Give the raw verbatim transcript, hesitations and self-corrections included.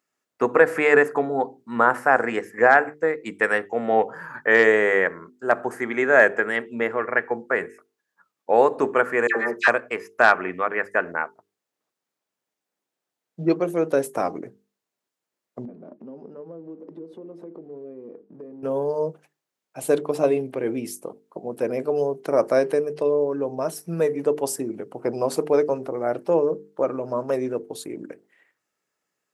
¿Tú prefieres como más arriesgarte y tener como eh, la posibilidad de tener mejor recompensa? ¿O tú prefieres estar estable y no arriesgar nada? Yo prefiero estar estable, en verdad. No, no me gusta, yo suelo ser como de, de no hacer cosas de imprevisto, como tener como tratar de tener todo lo más medido posible, porque no se puede controlar todo, pero lo más medido posible.